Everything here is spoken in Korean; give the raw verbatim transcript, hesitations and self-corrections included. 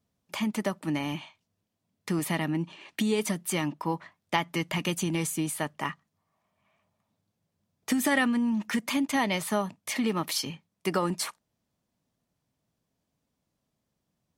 텐트 덕분에 두 사람은 비에 젖지 않고 따뜻하게 지낼 수 있었다. 두 사람은 그 텐트 안에서 틀림없이 뜨거운 축